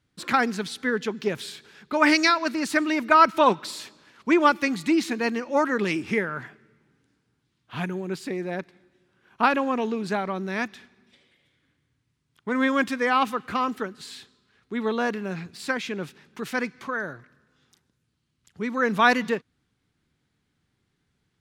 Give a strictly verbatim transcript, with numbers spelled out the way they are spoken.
those kinds of spiritual gifts. Go hang out with the Assembly of God folks. We want things decent and orderly here. I don't want to say that. I don't want to lose out on that. When we went to the Alpha Conference, we were led in a session of prophetic prayer. We were invited to